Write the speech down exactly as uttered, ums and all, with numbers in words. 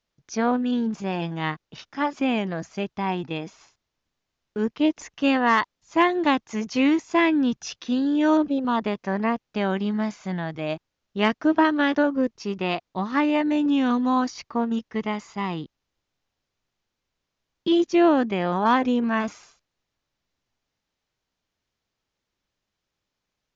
町民税が非課税の世帯です。受付はさんがつじゅうさんにち金曜日までとなっておりますので、役場窓口でお早めにお申し込みください。以上で終わります。